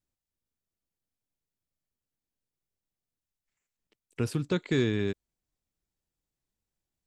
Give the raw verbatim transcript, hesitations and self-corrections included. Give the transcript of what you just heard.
Resulta que